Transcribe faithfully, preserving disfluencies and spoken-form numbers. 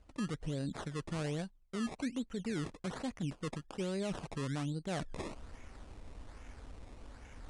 The appearance of the terrier instantly produced a second fit of curiosity among the ducks.